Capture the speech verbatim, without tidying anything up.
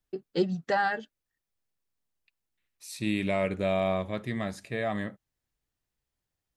evitar. Sí, la verdad, Fátima, es que a mí